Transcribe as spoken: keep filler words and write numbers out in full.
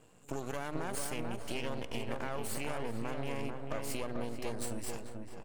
Programas se emitieron en Austria, Alemania y parcialmente en Suiza.